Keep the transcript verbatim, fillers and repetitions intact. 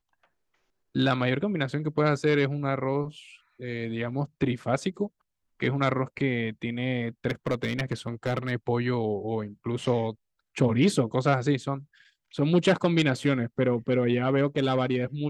La mayor combinación que puedes hacer es un arroz, eh, digamos, trifásico, que es un arroz que tiene tres proteínas que son carne, pollo o, o incluso chorizo, cosas así. Son, son muchas combinaciones, pero, pero ya veo que la variedad es